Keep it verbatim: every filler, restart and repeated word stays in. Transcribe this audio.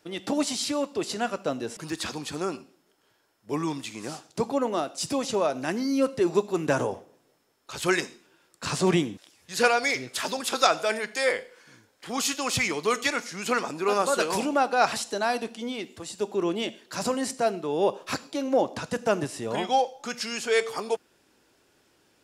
投資しようとしなかったんです。 근데 자동차는 뭘로 움직이냐? ところが自動車は何によって動くんだろう? 가솔린. 가솔린. 이 사람이 자동차도 안 다닐 때 도시 도시에 여덟 개를 주유소를 만들어 놨어요. まだ車が走ってない時に都市どころにガソリンスタンドをはっけんも建てたんですよ. 그리고 그 주유소의 광고